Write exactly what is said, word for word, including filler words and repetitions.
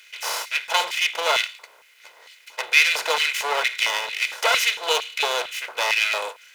It pumps people up. And Beto's going for it again. It doesn't look good for Beto.